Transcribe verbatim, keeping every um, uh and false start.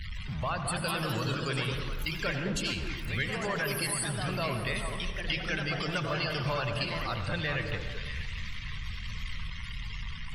బాధ్యతలను వదులుకొని ఇక్కడి నుంచి వెళ్ళిపోవడానికి సిద్ధంగా ఉంటే ఇక్కడ మీకున్న పని అనుభవానికి అర్థం లేనట్టే.